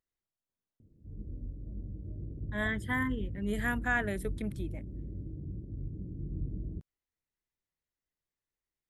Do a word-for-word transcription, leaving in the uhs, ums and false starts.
อ่าใช่อันนี้ห้ามพลาดเลยซุปกิมจิเนี่ย